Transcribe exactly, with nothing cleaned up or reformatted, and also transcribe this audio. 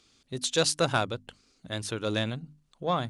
"It's just a habit," answered Olenin. "Why?"